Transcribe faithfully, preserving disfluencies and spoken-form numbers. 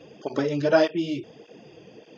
ผมไปเองก็ได้พี่